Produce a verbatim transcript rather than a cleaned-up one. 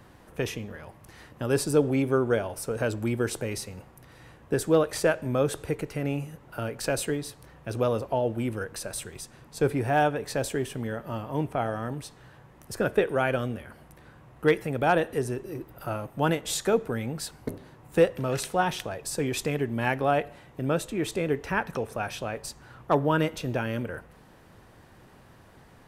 fishing reel. Now this is a Weaver rail, so it has Weaver spacing. This will accept most Picatinny uh, accessories as well as all Weaver accessories. So if you have accessories from your uh, own firearms, it's going to fit right on there. Great thing about it is that uh, one inch scope rings fit most flashlights. So your standard Maglite and most of your standard tactical flashlights are one inch in diameter.